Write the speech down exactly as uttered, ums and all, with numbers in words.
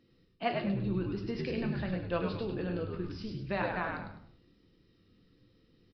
alt muligt ud, hvis det skal ind omkring en domstol eller noget politi hver gang,